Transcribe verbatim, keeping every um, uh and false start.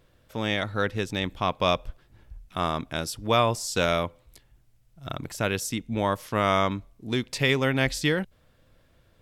Definitely I heard his name pop up um, as well. So I'm excited to see more from Luke Taylor next year.